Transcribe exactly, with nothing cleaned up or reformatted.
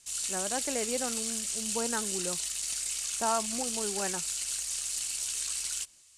La verdad que le dieron un, un buen ángulo. Estaba muy muy buena.